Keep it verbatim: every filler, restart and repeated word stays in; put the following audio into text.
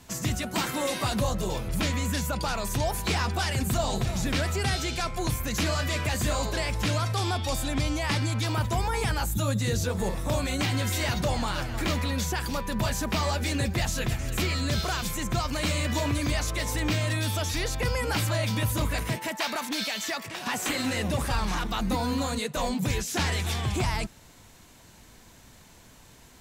Ждите плохую погоду, вывезешь за пару слов, я парень зол. Живете ради капусты, человек-козел. Трек килотонна, после меня одни гематомы. Я на студии живу, у меня не все дома. Круглин, шахматы, больше половины пешек. Сильный прав, здесь главное еблом не мешкать. Все меряются шишками на своих бицухах. Хотя брав не качок, а сильный духом. Об одном, но не том вы шарик. Я